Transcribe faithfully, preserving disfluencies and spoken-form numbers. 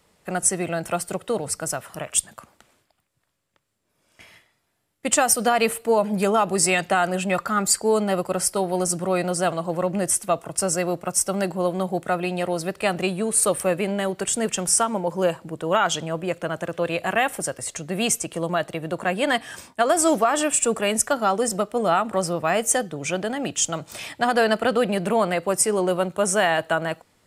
на цивільну інфраструктуру, сказав речник. Під час ударів по Єлабузі та Нижньокамську не використовували зброю іноземного виробництва. Про це заявив представник Головного управління розвідки Андрій Юсов. Він не уточнив, чим саме могли бути уражені об'єкти на території РФ за тисячу двісті кілометрів від України, але зауважив, що українська галузь БПЛА розвивається дуже динамічно. Нагадаю, напередодні дрони поцілили в ен пе зет та на